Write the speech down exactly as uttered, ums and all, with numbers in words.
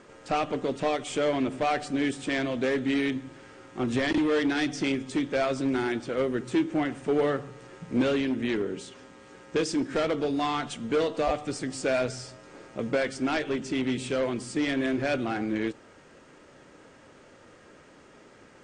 topical talk show on the Fox News Channel debuted on January nineteenth, two thousand nine to over two point four million viewers. This incredible launch built off the success of Beck's nightly T V show on C N N Headline News.